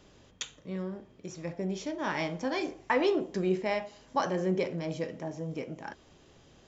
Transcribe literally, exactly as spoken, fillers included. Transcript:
you know it's recognition lah and sometimes I mean to be fair what doesn't get measured doesn't get done